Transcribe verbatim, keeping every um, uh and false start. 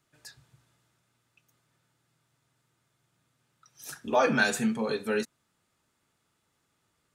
Live mouth input is very